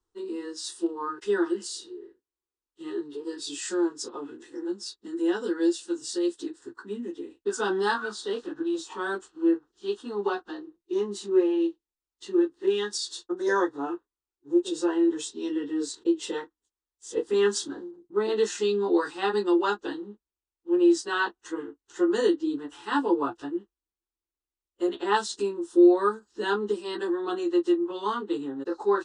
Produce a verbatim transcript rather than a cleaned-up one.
is for appearance and it is assurance of appearance, and the other is for the safety of the community. If I'm not mistaken, he's charged with taking a weapon into a to advanced America, which as I understand it is a Czech advancement, brandishing or having a weapon when he's not per permitted to even have a weapon, and asking for them to hand over money that didn't belong to him. The court